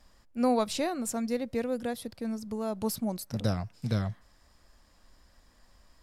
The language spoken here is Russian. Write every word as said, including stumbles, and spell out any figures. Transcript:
Ну, вообще, на самом деле, первая игра все-таки у нас была Boss Monster. Да, да.